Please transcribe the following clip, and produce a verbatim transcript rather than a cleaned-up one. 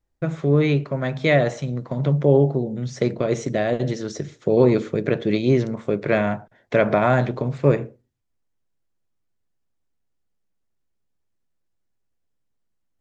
Nunca fui, como é que é? Assim, me conta um pouco, não sei quais cidades você foi, ou foi para turismo, foi para trabalho, como foi?